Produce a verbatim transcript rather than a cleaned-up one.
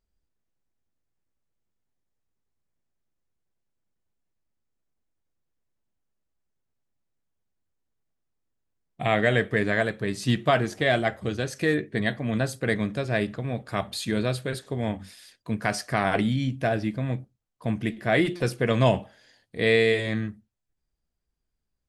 Hágale pues, hágale pues. Sí, parece que la cosa es que tenía como unas preguntas ahí como capciosas, pues como con cascaritas, así como complicaditas, pero no. Eh,